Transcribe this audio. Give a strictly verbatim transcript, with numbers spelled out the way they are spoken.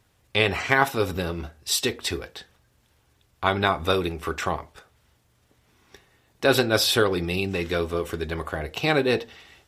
and half of them stick to it, I'm not voting for Trump. Doesn't necessarily mean they go vote for the Democratic candidate.